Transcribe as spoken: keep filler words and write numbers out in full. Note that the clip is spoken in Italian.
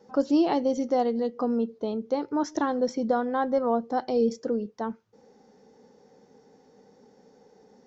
così ai desideri del committente, mostrandosi donna devota e istruita.